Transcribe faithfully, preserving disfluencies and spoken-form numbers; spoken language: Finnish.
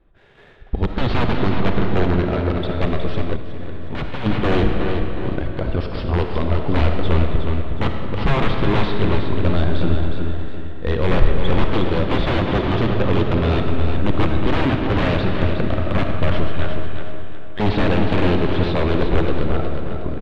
Puhuttiin siitä, kun katekoulunin aikana se kannatus sitten on toi, on ehkä joskus haluttu antaa kuva, että se on, että se on suorasti laskelussa, mitä näinhän se ei ole. Se vakuutuja tasolla, mutta sitten oli tämä nykyinen tilannekuva ja sitten tämä ratkaisu. Riisaiden kirjoituksessa oli lopulta tämä